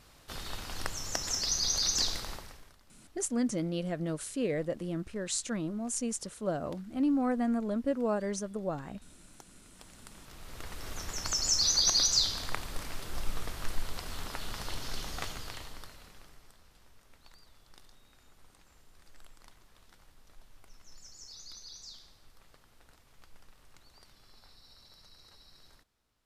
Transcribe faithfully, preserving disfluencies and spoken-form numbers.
Miss Linton need have no fear that the impure stream will cease to flow, any more than the limpid waters of the Wye.